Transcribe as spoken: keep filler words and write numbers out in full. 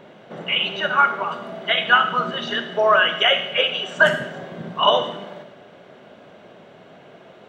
Agent Harcroft, take up position for a Yank eighty-six. Over.